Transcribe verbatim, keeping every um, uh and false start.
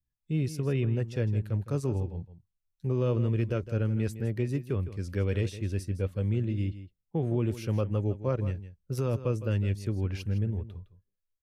и своим начальником Козловым, главным редактором местной газетенки с говорящей за себя фамилией, уволившим одного парня за опоздание всего лишь на минуту.